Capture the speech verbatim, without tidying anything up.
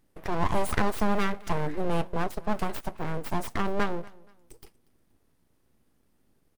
is also an actor who made multiple guest appearances on Monk.